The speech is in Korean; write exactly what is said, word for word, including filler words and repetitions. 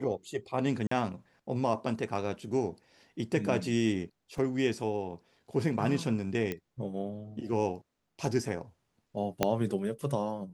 필요 없이 반은 그냥 엄마 아빠한테 가가지고 음. 이때까지 절 위해서 고생 많으셨는데 어, 이거 받으세요. 어, 마음이 너무 예쁘다.